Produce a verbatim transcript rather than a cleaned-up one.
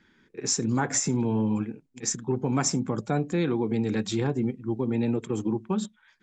es el máximo, es el grupo más importante, luego viene la Jihad y luego vienen otros grupos.